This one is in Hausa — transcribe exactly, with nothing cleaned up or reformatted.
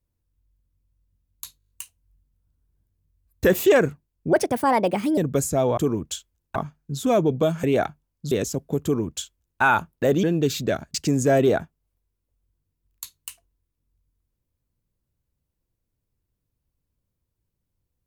Tafiyar, wacce ta fara daga hanyar Basawa Road zuwa babban hanya zuwa Sokoto Road a ɗari da shida cikin Zaria.